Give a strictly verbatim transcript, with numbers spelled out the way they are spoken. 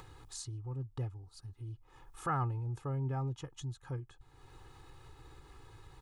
"See, what a devil," said he, frowning and throwing down the Chechen's coat.